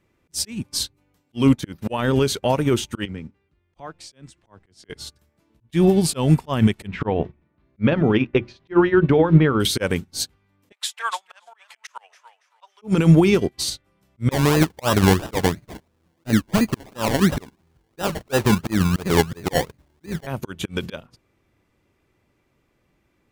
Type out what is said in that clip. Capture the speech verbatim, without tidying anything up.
seats, Bluetooth wireless audio streaming, ParkSense Park Assist, dual zone climate control, memory exterior door mirror settings, external memory control, aluminum wheels, memory audio setting, and temperature engine. That doesn't do average in the dust.